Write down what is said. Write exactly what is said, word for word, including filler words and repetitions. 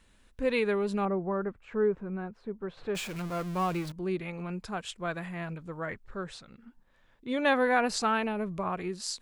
Pity there was not a word of truth in that superstition about bodies bleeding when touched by the hand of the right person. You never got a sign out of bodies,